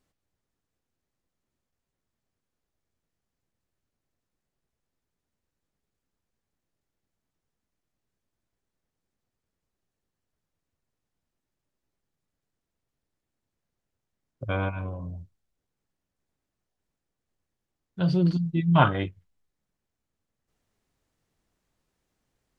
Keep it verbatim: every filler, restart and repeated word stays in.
呃，那是自己买